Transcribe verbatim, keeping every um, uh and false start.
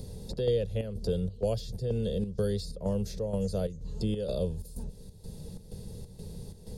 stay at Hampton, Washington embraced Armstrong's idea of